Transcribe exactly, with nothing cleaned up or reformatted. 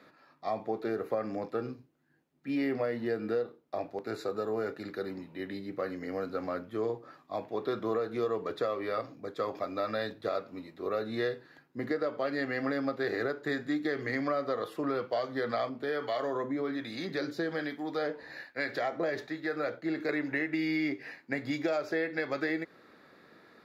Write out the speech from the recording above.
આમ પોતે ઇરફાન મોતન પીએમઆઈ જે અંદર આમ પોતે सदर हो अकील करीम डेडी जी पांच मेमण जमात जो आम पोते दोराजी और बचाव या बचाव खानदान है जात मुझी दोराजी है मूंखे त पंहिंजे मेमणे मथे हैरत थिए थी कि मेमणा त रसूल पाक जे नाम ते ॿारहों रबीउल जी ॾींहुं जलसे में निकिरूं था ऐं चाकला स्ट्रीट जे अंदरि अकील करीम डेडी ने गीगा सेठ ने बधे